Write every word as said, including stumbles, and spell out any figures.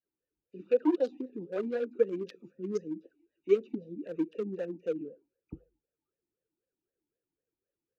Il fréquente ensuite le Royal College of Music et étudie avec Ken Van Taylor.